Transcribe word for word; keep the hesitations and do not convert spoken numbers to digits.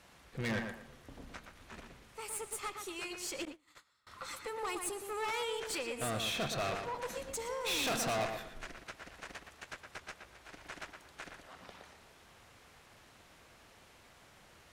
Come here. There's a Takeuchi. I've been waiting for ages. Oh, shut up. What are you doing? Shut up.